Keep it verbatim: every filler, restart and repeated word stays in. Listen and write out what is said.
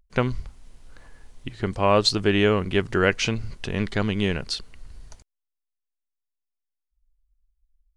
them, you can pause the video and give direction to incoming units.